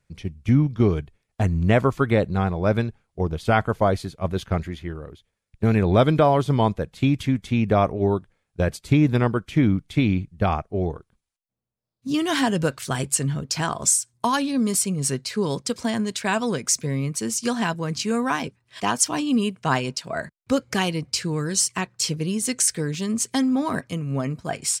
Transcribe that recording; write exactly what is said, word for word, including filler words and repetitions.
to do good and never forget nine eleven or the sacrifices of this country's heroes. Donate eleven dollars a month at T two T dot org. That's T, the number two, T dot org. You know how to book flights and hotels. All you're missing is a tool to plan the travel experiences you'll have once you arrive. That's why you need Viator. Book guided tours, activities, excursions, and more in one place